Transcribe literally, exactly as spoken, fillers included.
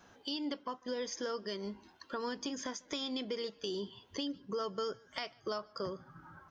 In the popular slogan promoting sustainability, Think Global, Act Local.